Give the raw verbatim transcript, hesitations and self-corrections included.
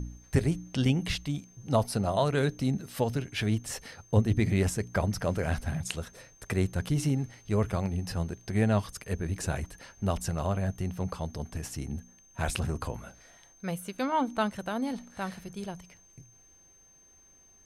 drittlinkste Nationalrätin von der Schweiz. Und ich begrüße ganz, ganz recht herzlich die Greta Gysin, Jahrgang neunzehnhundertdreiundachtzig, eben wie gesagt, Nationalrätin vom Kanton Tessin. Herzlich willkommen. Merci vielmals. Danke, Daniel. Danke für die Einladung.